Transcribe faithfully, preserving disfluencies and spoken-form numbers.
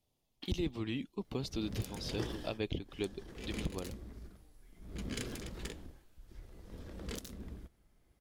Il évolue au poste de défenseur avec le club de Millwall.